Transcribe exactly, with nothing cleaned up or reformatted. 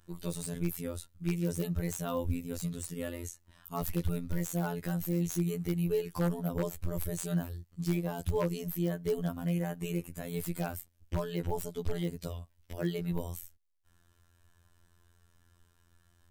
productos o servicios, vídeos de empresa o vídeos industriales. Haz que tu empresa alcance el siguiente nivel con una voz profesional. Llega a tu audiencia de una manera directa y eficaz. Ponle voz a tu proyecto. Ponle mi voz.